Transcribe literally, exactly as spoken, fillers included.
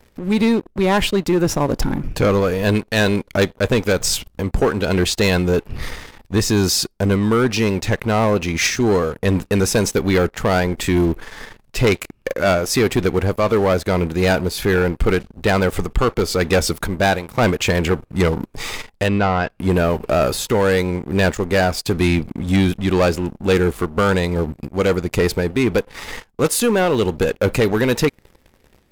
we do, we actually do this all the time. Totally. And, and I, I think that's important to understand that this is an emerging technology, sure, in, in the sense that we are trying to take uh, C O two that would have otherwise gone into the atmosphere and put it down there for the purpose, I guess, of combating climate change, or you know, and not you know uh, storing natural gas to be used utilized later for burning or whatever the case may be. But let's zoom out a little bit. Okay, we're going to take